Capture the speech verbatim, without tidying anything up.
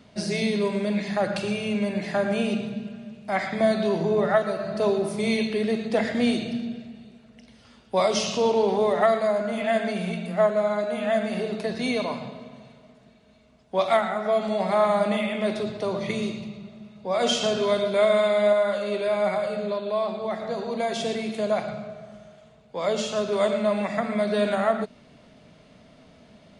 تنزيل من حكيم حميد أحمده على التوفيق للتحميد وأشكره على نعمه على نعمه الكثيرة وأعظمها نعمة التوحيد وأشهد أن لا إله إلا الله وحده لا شريك له وأشهد أن محمدًا عبده